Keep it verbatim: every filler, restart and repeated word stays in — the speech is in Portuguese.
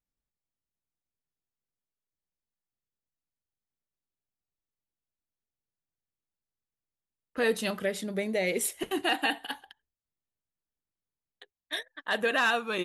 Pô, eu tinha um crush no Ben dez. Adorava